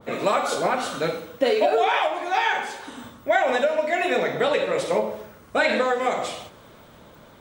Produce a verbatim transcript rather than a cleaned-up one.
Lots, lots. The... There you oh, go. Wow, look at that! Well, they don't look anything like Billy Crystal. Thank you very much.